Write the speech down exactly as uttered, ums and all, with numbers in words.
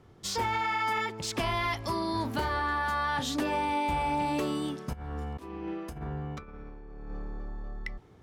Troszeczkę uważniej.